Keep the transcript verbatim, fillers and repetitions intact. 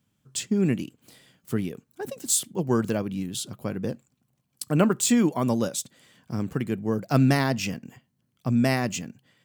opportunity for you. I think that's a word that I would use uh, quite a bit. Uh, number two on the list, um, pretty good word, imagine. Imagine.